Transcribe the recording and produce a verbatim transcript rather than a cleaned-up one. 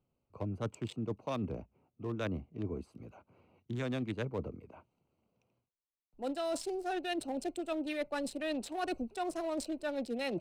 검사 출신도 포함돼 논란이 일고 있습니다. 이현영 기자의 보도입니다. 먼저 신설된 정책조정기획관실은 청와대 국정상황실장을 지낸